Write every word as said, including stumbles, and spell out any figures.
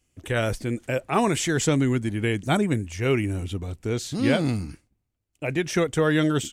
Cast, and I want to share something with you today. Not even Jody knows about this mm. yet. I did show it to our younger